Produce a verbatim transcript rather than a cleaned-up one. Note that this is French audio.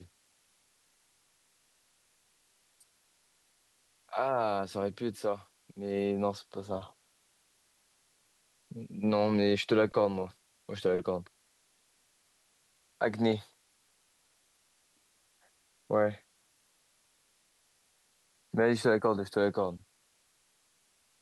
Ah, ça aurait pu être ça. Mais non, c'est pas ça. Non, mais je te l'accorde, moi. Moi, je te l'accorde. Acné. Ouais. Mais allez, je te l'accorde, je te l'accorde.